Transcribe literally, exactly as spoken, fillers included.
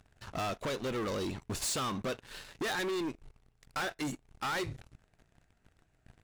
uh, quite literally with some. But yeah, I mean, I I